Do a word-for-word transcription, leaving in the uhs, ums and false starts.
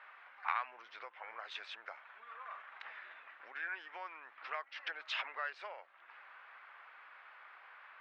아무르지도 방문하셨습니다. 우리는 이번 군악축전에 참가해서